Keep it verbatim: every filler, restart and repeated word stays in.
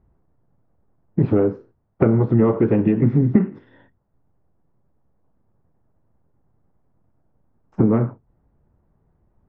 Ich weiß. Dann musst du mir auch gleich eingeben. Dann